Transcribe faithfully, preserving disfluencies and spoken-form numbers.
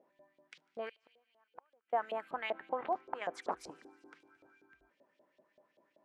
আমি এখন অ্যাড করব পেঁয়াজ কুচি।